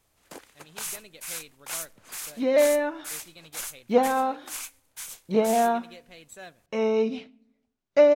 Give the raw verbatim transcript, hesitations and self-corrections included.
I mean, he's gonna get paid regardless. But yeah. Is he gonna get paid? Yeah. Five? Yeah. Is he gonna get paid seven? A. A.